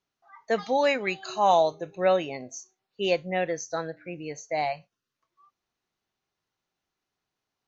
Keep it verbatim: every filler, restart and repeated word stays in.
The boy recalled the brilliance he had noticed on the previous day.